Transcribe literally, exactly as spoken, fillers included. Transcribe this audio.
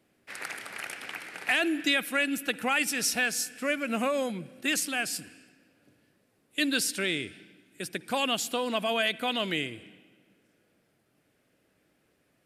And, dear friends, the crisis has driven home this lesson. Industry is the cornerstone of our economy.